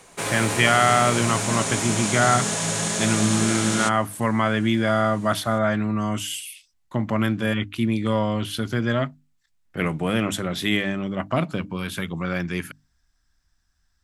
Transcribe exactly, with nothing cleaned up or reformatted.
de una forma específica, en una forma de vida basada en unos componentes químicos, etcétera, pero puede no ser así en otras partes, puede ser completamente diferente.